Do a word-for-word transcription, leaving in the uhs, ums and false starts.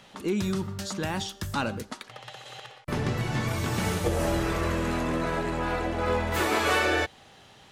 A U slash Arabic.